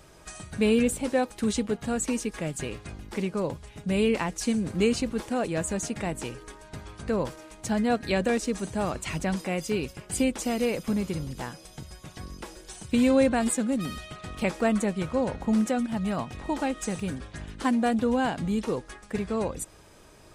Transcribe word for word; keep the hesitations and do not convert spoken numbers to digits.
매일 새벽 두 시부터 세 시까지, 그리고 매일 아침 네 시부터 여섯 시까지, 또 저녁 여덟 시부터 자정까지 세 차례 보내드립니다. 비오에이 방송은 객관적이고 공정하며 포괄적인 한반도와 미국, 그리고